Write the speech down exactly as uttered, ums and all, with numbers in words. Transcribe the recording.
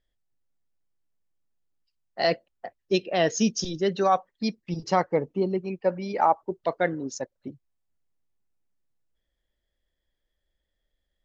एक, एक ऐसी चीज है जो आपकी पीछा करती है लेकिन कभी आपको पकड़ नहीं सकती।